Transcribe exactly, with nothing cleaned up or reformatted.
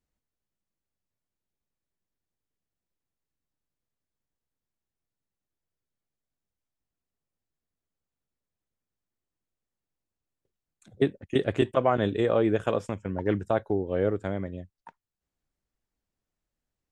اكيد اكيد اكيد طبعا الاي اي دخل اصلا في المجال بتاعك وغيره تماما يعني.